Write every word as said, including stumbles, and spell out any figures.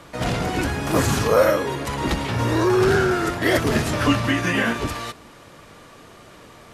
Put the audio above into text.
This could be the end.